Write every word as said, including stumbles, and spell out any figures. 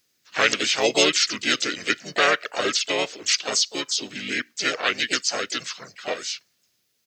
Heinrich Haubold studierte in Wittenberg, Altdorf und Straßburg sowie lebte einige Zeit in Frankreich.